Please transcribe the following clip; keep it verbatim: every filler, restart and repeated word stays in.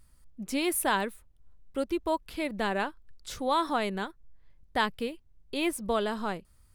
যে সার্ভ প্রতিপক্ষের দ্বারা ছোঁয়া হয় না তাকে এস বলা হয়।